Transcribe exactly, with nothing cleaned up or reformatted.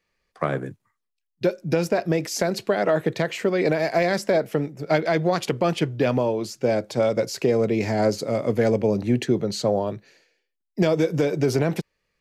private. Does that make sense, Brad, architecturally? And I, I asked that from, I, I watched a bunch of demos that uh, that Scality has uh, available on YouTube and so on. Now, the, the, there's an emphasis